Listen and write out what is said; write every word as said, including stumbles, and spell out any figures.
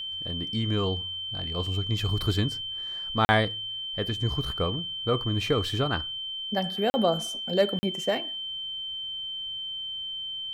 En de e-mail, nou, die was ons ook niet zo goed gezind. Maar het is nu goed gekomen. Welkom in de show, Susanna. Dankjewel, Bas. Leuk om hier te zijn.